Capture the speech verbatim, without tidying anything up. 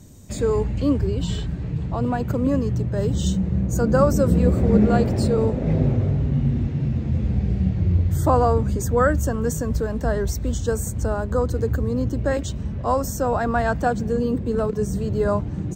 to English on my community page. So those of you who would like to follow his words and listen to entire speech, just uh, go to the community page. Also, I might attach the link below this video